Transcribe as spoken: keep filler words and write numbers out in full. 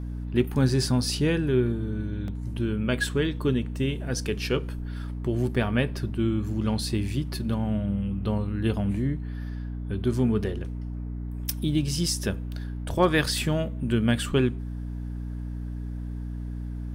les points essentiels de Maxwell connectés à SketchUp pour vous permettre de vous lancer vite dans, dans les rendus de vos modèles. Il existe trois versions de Maxwell